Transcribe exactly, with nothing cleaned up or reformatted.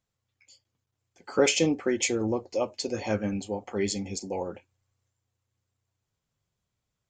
The Christian preacher looked up to the heavens while praising his Lord.